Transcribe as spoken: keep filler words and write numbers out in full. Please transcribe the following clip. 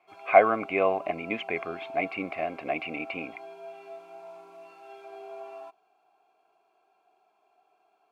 Hiram Gill and the Newspapers, nineteen ten to nineteen eighteen.